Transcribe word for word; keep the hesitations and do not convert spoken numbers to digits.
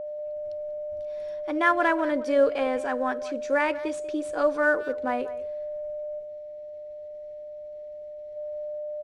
And now what I want to do is I want to drag this piece over with my